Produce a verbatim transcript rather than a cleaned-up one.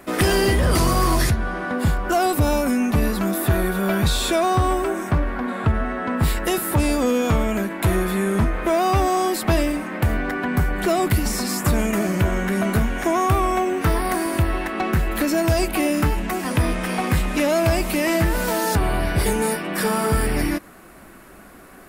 good, ooh. Love Island is my favorite show. If we were on, I'd give you a rose, babe. Blow kisses, turn around and go home. Cause I like it, I like it, yeah, I like it. In the car.